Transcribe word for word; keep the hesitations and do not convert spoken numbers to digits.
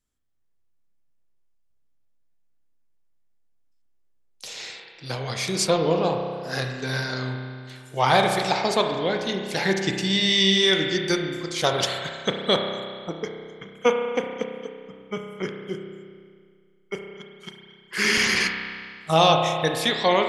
لو عشرين سنة لورا ال- وعارف ايه اللي حصل دلوقتي، في حاجات كتير جدا ما كنتش عاملها. اه كان في قرار